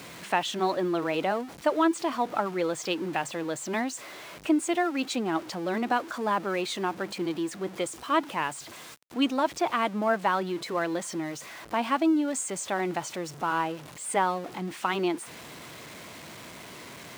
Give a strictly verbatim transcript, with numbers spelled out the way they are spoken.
Professional in Laredo that wants to help our real estate investor listeners, consider reaching out to learn about collaboration opportunities with this podcast. We'd love to add more value to our listeners by having you assist our investors buy, sell, and finance